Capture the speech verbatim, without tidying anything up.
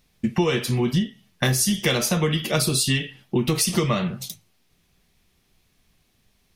du poète maudit, ainsi qu'à la symbolique associée aux toxicomanes.